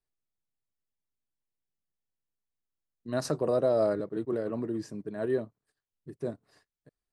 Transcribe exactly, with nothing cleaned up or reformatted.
Me hace acordar a la película del Hombre Bicentenario, ¿viste?